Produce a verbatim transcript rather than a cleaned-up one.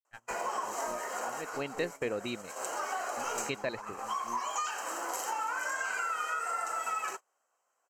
No me cuentes, pero dime, ¿qué tal estuvo?